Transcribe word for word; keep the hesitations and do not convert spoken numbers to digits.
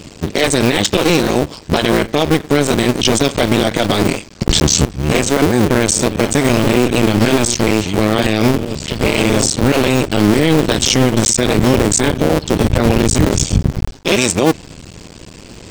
as a national hero by the Republic President Joseph Kabila Kabange. His remembrance, particularly in the ministry where I am, is really a man that should set a good example to the Congolese youth. It is no